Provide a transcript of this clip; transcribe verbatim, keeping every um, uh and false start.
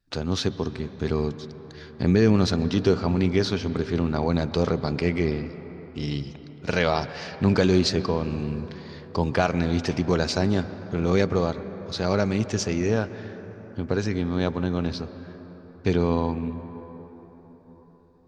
O sea, no sé por qué, pero en vez de unos sanguchitos de jamón y queso, yo prefiero una buena torre panqueque y reba. Nunca lo hice con, con carne, viste, tipo lasaña, pero lo voy a probar. O sea, ahora me diste esa idea, me parece que me voy a poner con eso. Pero